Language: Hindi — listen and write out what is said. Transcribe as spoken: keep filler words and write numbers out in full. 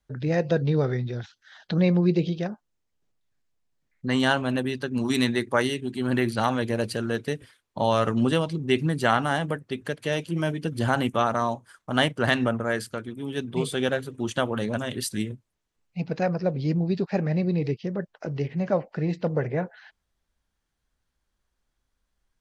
दिया है, द न्यू अवेंजर्स। तुमने ये मूवी देखी क्या? नहीं यार, मैंने अभी तक मूवी नहीं देख पाई है क्योंकि मेरे एग्जाम वगैरह चल रहे थे। और मुझे मतलब देखने जाना है, बट दिक्कत क्या है कि मैं अभी तक जा नहीं पा रहा हूँ और ना ही प्लान बन रहा है इसका, क्योंकि मुझे नहीं दोस्त वगैरह से पूछना पड़ेगा ना, इसलिए। नहीं पता है, मतलब ये मूवी तो खैर मैंने भी नहीं देखी है, बट देखने का क्रेज तब बढ़ गया